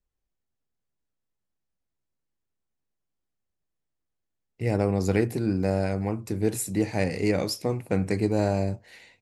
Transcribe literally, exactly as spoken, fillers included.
يعني لو نظرية المالتيفيرس دي حقيقية أصلا، فأنت كده